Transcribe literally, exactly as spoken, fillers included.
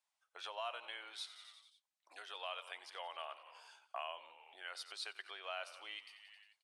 There's a lot of news. There's a lot of things going on. Um, you know, specifically last week,